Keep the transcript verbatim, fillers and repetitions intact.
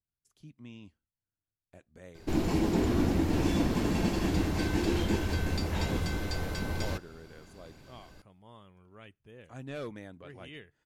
keep me at bay. Harder it is. Like, oh, come on, we're right there. I know, man, but we're like, here.